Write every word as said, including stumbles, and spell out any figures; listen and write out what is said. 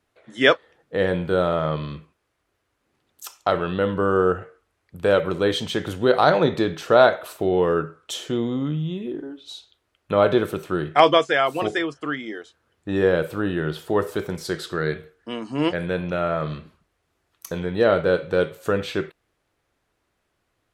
Yep. And um, I remember that relationship because we I only did track for two years. No, I did it for three. I was about to say, I want to say it was three years. Yeah, three years, fourth, fifth, and sixth grade. Mm-hmm. And then, um, and then, yeah, that, that friendship